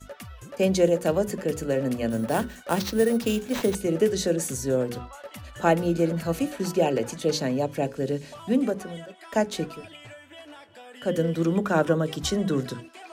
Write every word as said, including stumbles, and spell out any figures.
Tencere tava tıkırtılarının yanında aşçıların keyifli sesleri de dışarı sızıyordu. Palmiyelerin hafif rüzgarla titreşen yaprakları gün batımında dikkat çekiyor. Kadın durumu kavramak için durdu.